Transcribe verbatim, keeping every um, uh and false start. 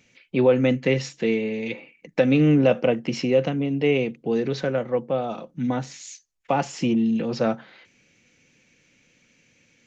Igualmente, este, también la practicidad también de poder usar la ropa más fácil, o sea,